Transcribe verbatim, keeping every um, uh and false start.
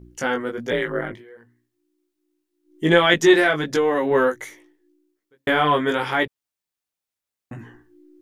time of the day around here. You know, I did have a door at work, but now I'm in a high